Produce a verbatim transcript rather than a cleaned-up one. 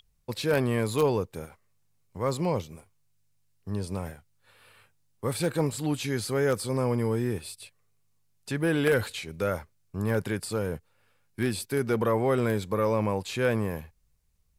Молчание золота. Возможно. Не знаю. Во всяком случае, своя цена у него есть. Тебе легче, да, не отрицаю. Ведь ты добровольно избрала молчание.